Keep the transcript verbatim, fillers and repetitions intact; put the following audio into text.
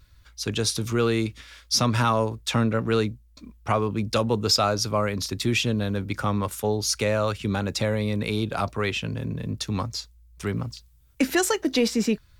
So just have really somehow turned out really probably doubled the size of our institution and have become a full-scale humanitarian aid operation in, in two months, three months. It feels like the J C C